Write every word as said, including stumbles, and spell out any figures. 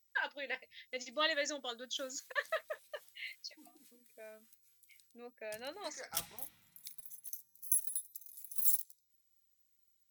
Après, il a, il a dit bon, allez, vas-y, on parle d'autre chose. Tu vois, donc, euh, donc euh, non, non. Parce que avant,